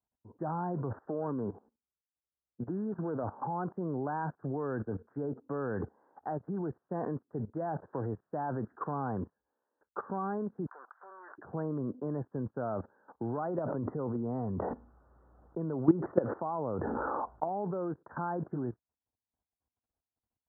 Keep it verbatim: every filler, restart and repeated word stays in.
Die before me. These were the haunting last words of Jake Bird as he was sentenced to death for his savage crimes. Crimes he continued claiming innocence of right up until the end. In the weeks that followed, all those tied to his